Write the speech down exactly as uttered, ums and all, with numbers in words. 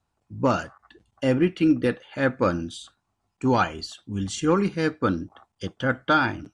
But everything that happens twice will surely happen a third time.